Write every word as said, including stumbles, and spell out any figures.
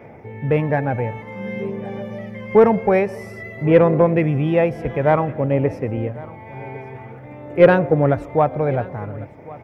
vengan a ver. Fueron pues, vieron dónde vivía y se quedaron con él ese día. Eran como las cuatro de la tarde.